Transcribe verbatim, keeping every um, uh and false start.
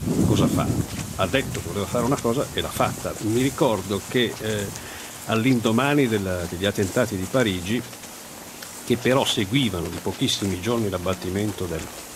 cosa fa? Ha detto che voleva fare una cosa e l'ha fatta. Mi ricordo che eh, all'indomani del, degli attentati di Parigi, che però seguivano di pochissimi giorni l'abbattimento del,